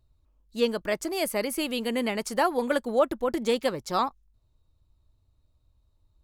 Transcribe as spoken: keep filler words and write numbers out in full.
எங்க பிரச்சனைய சரி செய்வீங்கன்னு நெனச்சு தான் உங்களுக்கு வோட்டு போட்டு ஜெயிக்க வெச்சோம்.